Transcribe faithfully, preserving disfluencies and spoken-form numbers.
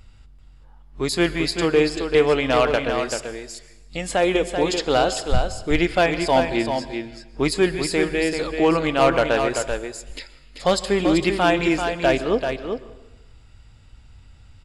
which will be stored as table in our database. Inside a post class, we define some fields, which will be saved as a column in our database. First field we define is title.